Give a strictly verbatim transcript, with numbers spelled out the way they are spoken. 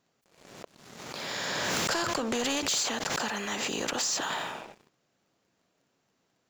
Как уберечься от коронавируса?